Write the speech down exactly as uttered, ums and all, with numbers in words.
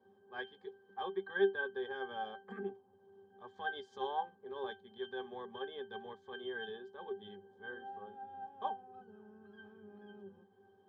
Like, you could, that would be great that they have a a funny song, you know, like you give them more money and the more funnier it is. That would be very fun. Oh!